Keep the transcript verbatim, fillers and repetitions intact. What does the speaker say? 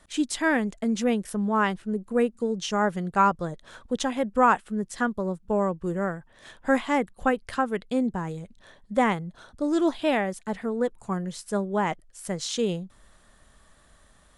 She turned and drank some wine from the great gold Jarvan goblet, which I had brought from the temple of Borobudur, her head quite covered in by it. Then, the little hairs at her lip corners still wet, says she,